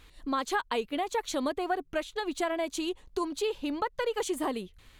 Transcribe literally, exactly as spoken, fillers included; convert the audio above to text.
माझ्या ऐकण्याच्या क्षमतेवर प्रश्न विचारण्याची तुमची हिंमत तरी कशी झाली?